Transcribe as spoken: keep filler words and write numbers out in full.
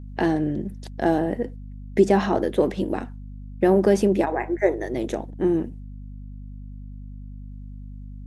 嗯呃比较好的作品吧，人物个性比较完整的那种，嗯。